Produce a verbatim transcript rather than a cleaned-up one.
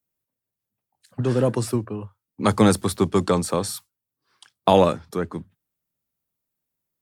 Kdo teda postoupil? Nakonec postoupil Kansas, ale to jako